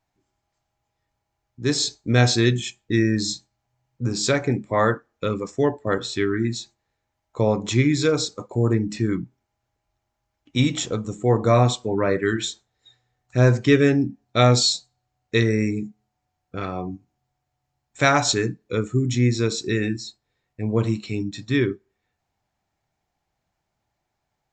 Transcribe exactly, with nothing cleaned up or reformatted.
This message is the second part of a four-part series called Jesus According to. Each of the four gospel writers have given us a um, facet of who Jesus is and what he came to do.